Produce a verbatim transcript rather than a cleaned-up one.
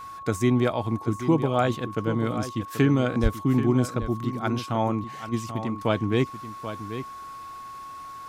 Das sehen wir auch im Kulturbereich, etwa wenn wir uns die Filme in der frühen Bundesrepublik anschauen, die sich mit dem Zweiten Weltkrieg